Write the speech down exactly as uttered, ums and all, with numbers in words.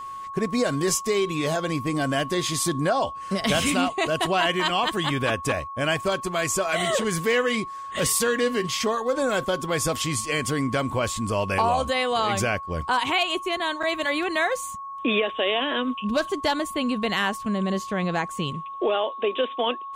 Could it be on this day? Do you have anything on that day? She said, no, that's not, that's why I didn't offer you that day. And I thought to myself, I mean, she was very assertive and short with it. And I thought to myself, she's answering dumb questions all day all long. All day long. Exactly. Uh, hey, it's Anna on Raven. Are you a nurse? Yes, I am. What's the dumbest thing you've been asked when administering a vaccine? Well, they just want